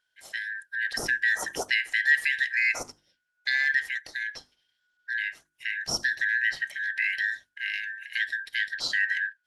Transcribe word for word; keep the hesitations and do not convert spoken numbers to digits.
I just do some stuff and I feel like rest. And I feel tired. I know, um, spent time with my brother, um, and, and show them